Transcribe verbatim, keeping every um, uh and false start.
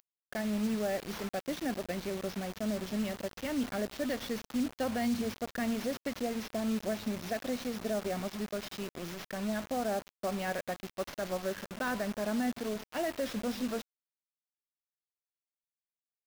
spotkanie miłe i sympatyczne, bo będzie urozmaicone różnymi atrakcjami, ale przede wszystkim to będzie spotkanie ze specjalistami właśnie w zakresie zdrowia, możliwości uzyskania porad, pomiar takich podstawowych badań, parametrów, ale też możliwość